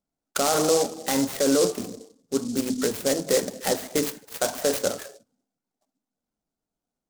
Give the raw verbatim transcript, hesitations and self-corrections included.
Carlo Ancelotti would be presented as his successor.